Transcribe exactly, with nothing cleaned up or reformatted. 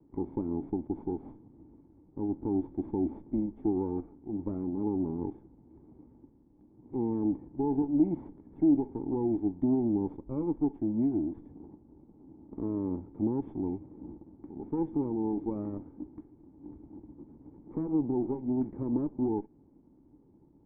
percent synthesis as opposed to, say, speech or environmental noise. And there's at least three different ways of doing this, all of which are used uh, commercially. The first one is uh, probably what you would come up with